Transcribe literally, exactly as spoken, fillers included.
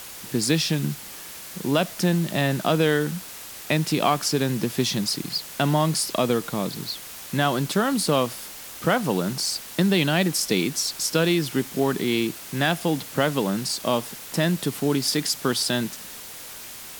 position, leptin and other antioxidant deficiencies, amongst other causes. Now, in terms of prevalence, in the United States, studies report a NAFLD prevalence of ten to forty-six percent